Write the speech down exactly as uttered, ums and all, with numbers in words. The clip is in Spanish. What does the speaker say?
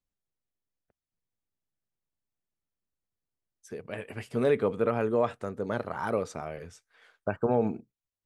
Sí, pues, es que un helicóptero es algo bastante más raro, ¿sabes? O sea, es como,